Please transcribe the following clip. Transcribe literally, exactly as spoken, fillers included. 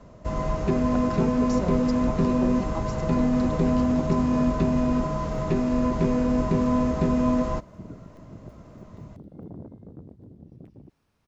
Calm yourself is not the only obstacle to the making of it work.